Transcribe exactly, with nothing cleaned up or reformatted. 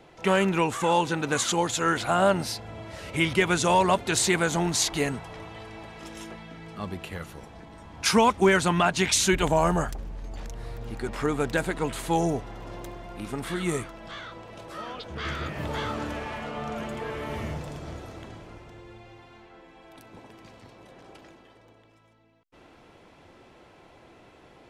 Scoundrel falls into the sorcerer's hands. He'll give us all up to save his own skin. I'll be careful. Trott wears a magic suit of armor. He could prove a difficult foe, even for you.